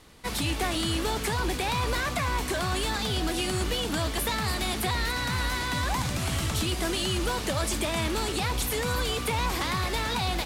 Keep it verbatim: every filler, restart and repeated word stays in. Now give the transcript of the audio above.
期待を込めてまた今宵も指を重ねた瞳を閉じても焼き付いて離れない